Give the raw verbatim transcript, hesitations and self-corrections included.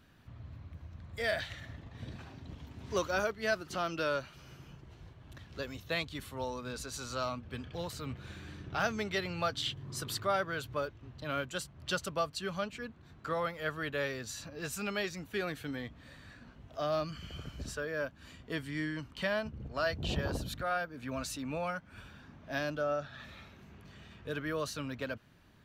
Yeah, look, I hope you have the time to let me thank you for all of this. This has um, been awesome. I haven't been getting much subscribers, but you know, just just above two hundred, growing every day is it's an amazing feeling for me. Um, so yeah, if you can, like, share, subscribe if you want to see more, and uh, it'll be awesome to get a